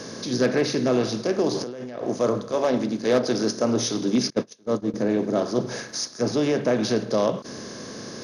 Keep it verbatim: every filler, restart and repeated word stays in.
w zakresie należytego ustalenia uwarunkowań wynikających ze stanu środowiska, przyrody i krajobrazu wskazuje także to,